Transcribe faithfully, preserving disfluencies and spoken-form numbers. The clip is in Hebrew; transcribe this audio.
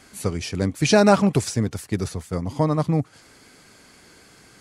המוסרי שלהם, כפי שאנחנו תופסים את תפקיד הסופר, נכון? אנחנו